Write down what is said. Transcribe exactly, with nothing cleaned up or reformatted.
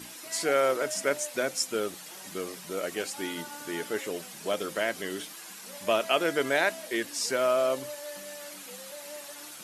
It's, uh, that's that's that's the, the the I guess the the official weather bad news. But other than that, it's um,